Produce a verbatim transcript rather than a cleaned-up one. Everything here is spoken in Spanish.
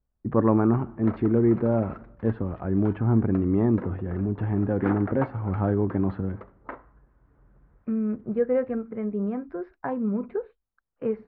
Y por lo menos en Chile ahorita, eso, hay muchos emprendimientos y hay mucha gente abriendo empresas, o es algo que no se ve. Mm, yo creo que emprendimientos hay muchos, es